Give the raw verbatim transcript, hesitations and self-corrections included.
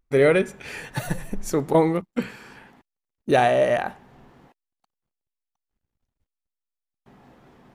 anteriores, supongo. Ya, ya, ya.